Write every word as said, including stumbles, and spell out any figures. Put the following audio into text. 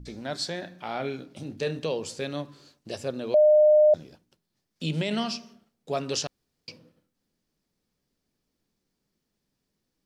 asignarse al intento obsceno de hacer negocio con la sanidad. Y menos cuando sabemos